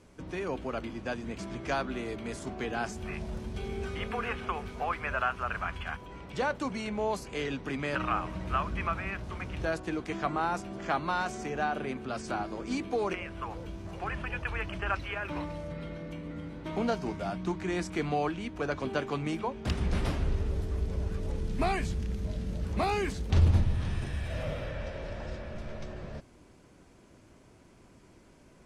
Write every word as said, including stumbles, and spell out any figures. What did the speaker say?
O por habilidad inexplicable me superaste. Y por eso hoy me darás la revancha. Ya tuvimos el primer round. La última vez tú me quitaste lo que jamás, jamás será reemplazado. Y por eso, por eso yo te voy a quitar a ti algo. Una duda, ¿tú crees que Molly pueda contar conmigo? ¡Miles! ¡Miles!